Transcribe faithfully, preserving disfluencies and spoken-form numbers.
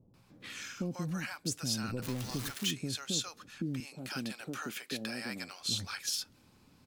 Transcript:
Or perhaps the sound of a block of cheese or soap being cut in a perfect diagonal slice.